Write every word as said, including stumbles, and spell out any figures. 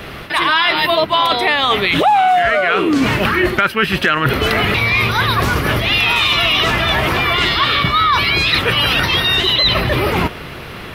iFootball television. There you go. Best wishes, gentlemen.